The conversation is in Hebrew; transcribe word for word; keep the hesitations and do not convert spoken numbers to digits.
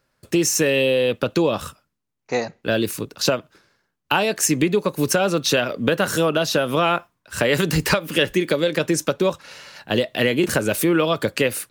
כרטיס פתוח. כן. לאליפות. עכשיו, אייקס היא בדיוק הקבוצה הזאת, שבטח אחרי עונה שעברה, חייבת הייתה מבחינתי לקבל כרטיס פתוח. אני, אני אגיד לך, זה אפילו לא רק הכיף.